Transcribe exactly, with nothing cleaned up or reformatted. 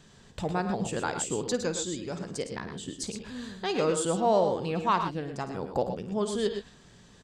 同班同学来说，这个是一个很简单的事情。那有的时候你的话题跟人家没有共鸣，或是